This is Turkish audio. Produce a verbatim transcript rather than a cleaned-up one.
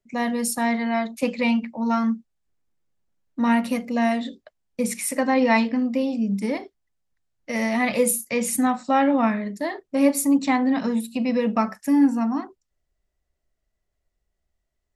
vesaireler, tek renk olan marketler eskisi kadar yaygın değildi. Ee, hani es- esnaflar vardı ve hepsinin kendine özgü bir, bir baktığın zaman